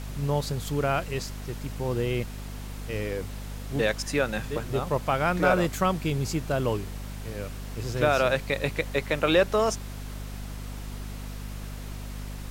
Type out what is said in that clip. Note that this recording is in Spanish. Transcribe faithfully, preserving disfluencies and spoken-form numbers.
no censura este tipo de eh, de acciones, de, pues, ¿no? de propaganda claro. de Trump que incita al odio. Eh, ese es claro, el... es que es que es que en realidad todos